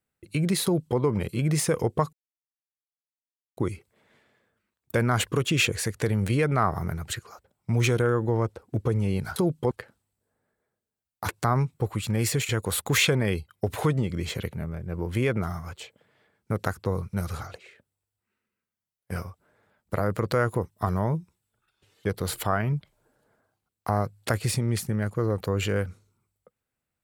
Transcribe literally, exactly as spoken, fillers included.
i když jsou podobné, i když se opakují, ten náš protišek, se kterým vyjednáváme například, může reagovat úplně jinak. Jsou pod... A tam, pokud nejseš jako zkušený obchodník, když řekneme, nebo vyjednávač, no tak to neodhalíš. Jo. Právě proto jako ano, je to fajn, a taky si myslím jako za to, že